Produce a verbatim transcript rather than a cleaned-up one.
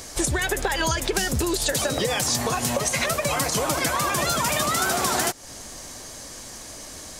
This rapid bite will like give it a boost or something. Yes. What? What's happening?